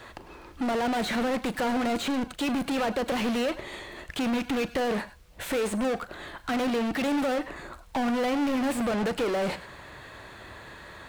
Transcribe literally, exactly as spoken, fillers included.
मला माझ्यावर टीका होण्याची इतकी भीती वाटत राहिलीये की मी ट्विटर, फेसबुक आणि लिंक्डइनवर ऑनलाईन लिहिणंच बंद केलंय.